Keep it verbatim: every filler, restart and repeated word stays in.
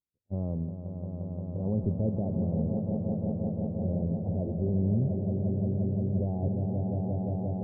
Um, and I went to bed that night, and I had a dream that